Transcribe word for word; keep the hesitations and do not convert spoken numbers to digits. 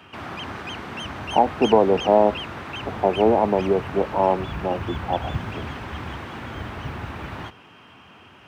هرچه بالاتر به فضای عملیاتی امن نزدیکتر هستیم.